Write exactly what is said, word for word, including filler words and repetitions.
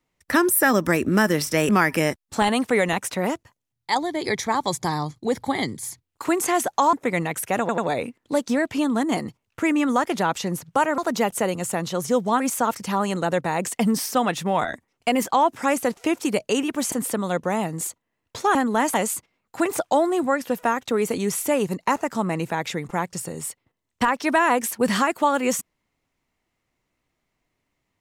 Come celebrate Mother's Day Market. Planning for your next trip? Elevate your travel style with Quince. Quince has all for your next getaway, like European linen, premium luggage options, butter, all the jet-setting essentials you'll want, soft Italian leather bags, and so much more. And is all priced at fifty to eighty percent similar brands. Plus, and less, Quince only works with factories that use safe and ethical manufacturing practices. Pack your bags with high-quality